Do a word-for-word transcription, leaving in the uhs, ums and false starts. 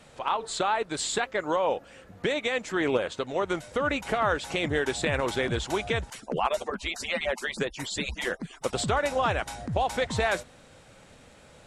outside the second row. Big entry list of more than thirty cars came here to San Jose this weekend. A lot of them are G T A entries that you see here. But the starting lineup, Paul Fix has